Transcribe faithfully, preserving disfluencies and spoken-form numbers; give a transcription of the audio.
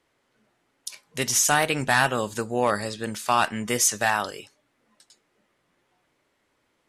The deciding battle of the war has been fought in this valley.